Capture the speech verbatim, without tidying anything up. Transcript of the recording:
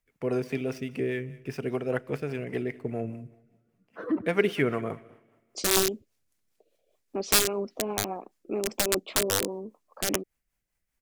por decirlo así, que, que se recuerda las cosas, sino que él es como un... Es brígido nomás. Sí. No sé, me gusta, me gusta mucho Haru.